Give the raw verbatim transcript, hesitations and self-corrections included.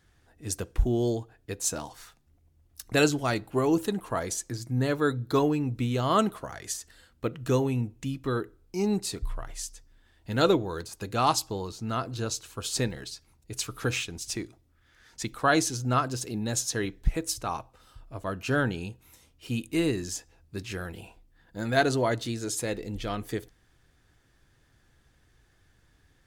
is the pool itself. That is why growth in Christ is never going beyond Christ, but going deeper into Christ. In other words, the gospel is not just for sinners, it's for Christians too. See, Christ is not just a necessary pit stop of our journey, he is the journey. And that is why Jesus said in John fifteen,